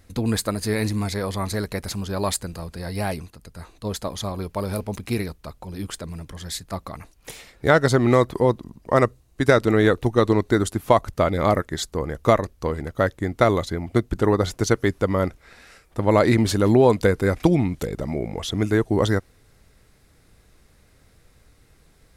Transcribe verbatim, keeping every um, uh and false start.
Tunnistan, että siihen ensimmäiseen osaan selkeitä semmoisia lastentauteja jäi, mutta tätä toista osaa oli jo paljon helpompi kirjoittaa, kun oli yksi tämmöinen prosessi takana. Ja aikaisemmin olet, olet aina pitäytynyt ja tukeutunut tietysti faktaan ja arkistoon ja karttoihin ja kaikkiin tällaisiin, mutta nyt pitää ruveta sitten sepittämään tavallaan ihmisille luonteita ja tunteita muun muassa. Miltä joku asia